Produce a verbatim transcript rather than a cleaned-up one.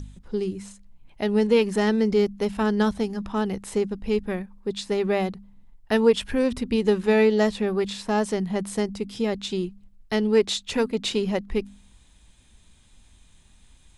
police, and when they examined it, they found nothing upon it save a paper, which they read, and which proved to be the very letter which Sazen had sent to Kihachi, and which Chokichi had picked